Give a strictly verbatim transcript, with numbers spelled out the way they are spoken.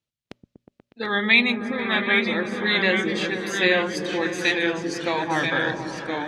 The remaining crew members are freed as the ship sails towards San Francisco Harbor.